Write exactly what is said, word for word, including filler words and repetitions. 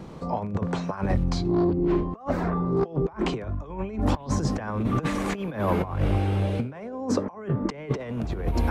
on the planet. But Wolbachia only passes down the female line. Males are a dead end to it,